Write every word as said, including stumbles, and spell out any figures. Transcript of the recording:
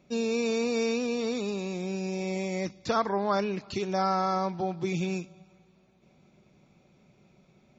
تروى الكلاب به.